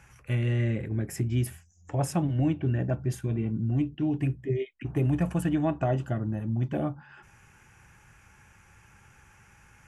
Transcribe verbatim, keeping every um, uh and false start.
é, como é que se diz? Força muito, né, da pessoa ali. É muito, tem que ter, tem que ter muita força de vontade, cara, né? Muita.